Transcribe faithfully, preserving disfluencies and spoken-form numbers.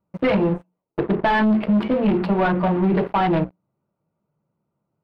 things that the band continued to work on redefining.